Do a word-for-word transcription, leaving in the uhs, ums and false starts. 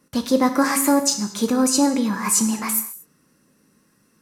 敵爆破装置の起動準備を始めます。